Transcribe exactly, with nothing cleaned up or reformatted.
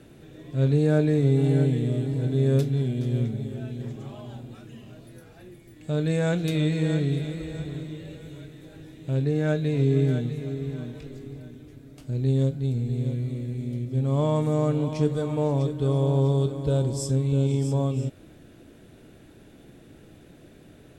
علي علي علي علي علي علي علي علي علی علی به نام آن که به ما داد درس ایمان